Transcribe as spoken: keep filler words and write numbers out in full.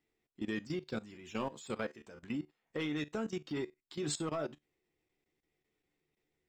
Il est dit qu'un dirigeant serait établi et il est indiqué qu'il sera